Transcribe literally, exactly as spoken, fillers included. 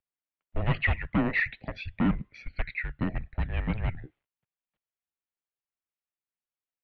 L'ouverture du parachute principal s'effectue par une poignée manuellement.